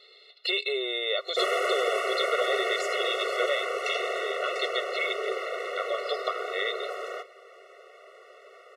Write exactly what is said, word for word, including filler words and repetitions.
che eh, a questo punto potrebbero avere destini differenti, eh, anche perché eh, a quanto pare